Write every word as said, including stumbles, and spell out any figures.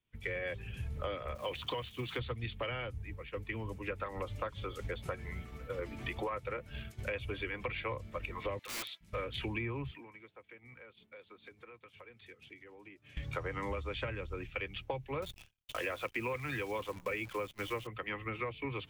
que eh, els costos que s'han disparat, i per això hem tingut que pujar tant les taxes aquest any eh, vint-i-quatre, és precisament per això, perquè nosaltres, eh, Solius, l'únic que està fent és, és el centre de transferència, o sigui, què vol dir? Que venen les deixalles de diferents pobles, allà s'apilonen, llavors amb vehicles més grossos, amb camions més grossos, es